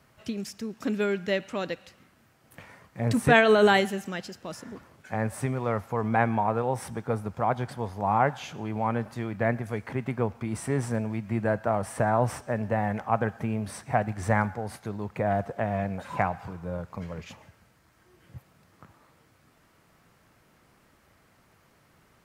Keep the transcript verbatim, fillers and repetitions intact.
teams to convert their product and to parallelize as much as possible. And similar for M E M models, because the project was large, we wanted to identify critical pieces, and we did that ourselves, and then other teams had examples to look at and help with the conversion.